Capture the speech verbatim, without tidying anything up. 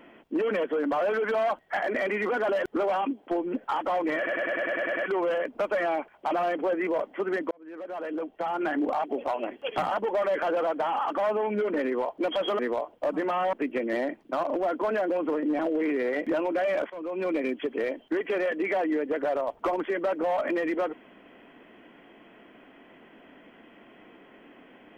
မြို့နယ်ဆိုရင်ဘာပဲပြောပြော N D D ဘက်ကလည်းလောကပုံအားကောင်းတယ်လို့ပဲသက်ဆိုင်ရာအာဏာပိုင်ဖွဲ့စည်းပေါ့သူတို့ကော်မတီဘက်ကလည်းလုံထားနိုင်မှုအားပိုကောင်းတယ်အားပိုကောင်းတဲ့ခါကျတော့ဒါအကောင်းဆုံးမြို့နယ်တွေပေါ့နှစ်ဖက်စလုံးတွေပေါ့ဒီမှာသိချင်တယ်နော်ဟိုကကောင်းကြံကောင်းဆိုရင်ရန်ဝေးတယ်ရန်ကုန်တိုင်းရဲ့အဆုံးဆုံးမြို့နယ်တွေဖြစ်တယ်ရွေးချယ်တဲ့အဓိကရည်ရွယ်ချက်ကတော့ကော်မရှင်ဘက်က N D D ဘက်